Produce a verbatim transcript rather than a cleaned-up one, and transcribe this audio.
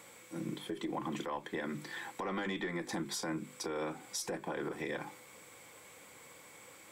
and fifty-one hundred R P M, but I'm only doing a ten percent uh, step over here.